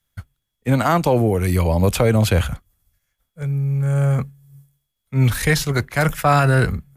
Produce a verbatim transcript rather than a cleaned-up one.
In een aantal woorden, Johan, wat zou je dan zeggen? Een, uh, een geestelijke kerkvader